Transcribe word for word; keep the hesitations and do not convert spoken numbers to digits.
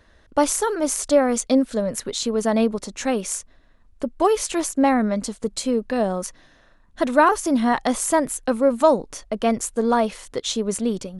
By some mysterious influence which she was unable to trace, the boisterous merriment of the two girls had roused in her a sense of revolt against the life that she was leading.